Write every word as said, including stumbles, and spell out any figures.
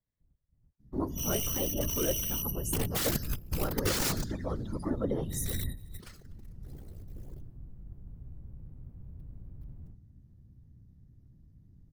মোক ভয় খুৱাই দিয়া সুৰক্ষা সমস্যাৰ বাবে মই মোৰ একাউণ্টটো বন্ধ কৰিবলৈ আহিছোঁ।